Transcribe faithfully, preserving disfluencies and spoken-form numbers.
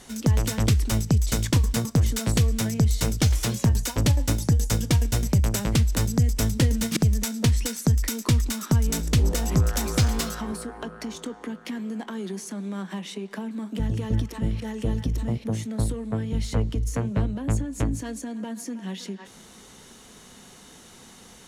Gel gel gitme hiç hiç korkma, boşuna sorma, yaşa gitsin. Sersem ver hep sır verme, hep ben hep ben neden deme. Yeniden başla sakın korkma, hayat gider hep dersenle. Hava su ateş toprak, kendini ayrı sanma, her şey karma. Gel gel gitme gel gel gitme, boşuna sorma, yaşa gitsin. Ben ben sensin, sen sen bensin, her şey